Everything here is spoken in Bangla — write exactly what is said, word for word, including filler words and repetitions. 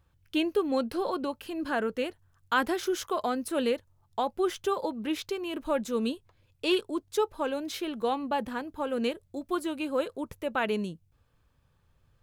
কিন্তু মধ্য ও দক্ষিণ ভারতের আধাশুষ্ক অঞ্চলের অপুষ্ট ও বৃষ্টিনির্ভর জমি এই উচ্চ ফলনশীল গম বা ধান ফলনের উপযোগী হয়ে উঠতে পারেনি।